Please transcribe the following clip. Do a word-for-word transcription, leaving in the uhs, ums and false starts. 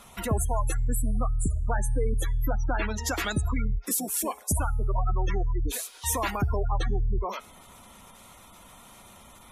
Girls heart, it's all nuts. White spades, flash diamonds, Jackman's queen. It's all fucked. Sat nigga, but I don't know niggas. Star Michael, I'm no nigga.